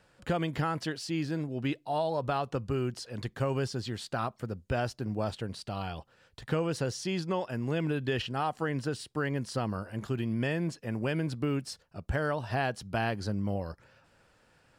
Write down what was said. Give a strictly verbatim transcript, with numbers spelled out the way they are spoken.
Upcoming concert season will be all about the boots, and Tecovas is your stop for the best in Western style. Tecovas has seasonal and limited edition offerings this spring and summer, including men's and women's boots, apparel, hats, bags, and more.